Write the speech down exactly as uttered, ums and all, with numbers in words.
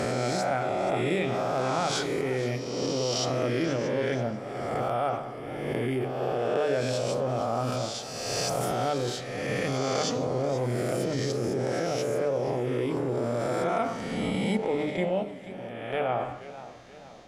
Sí, ah, sí, sí, no vengan. Ah, oír, vaya en esas zonas nacionales, en ningún caso, una comunicación de distribución asociada a un vehículo. Y por último, era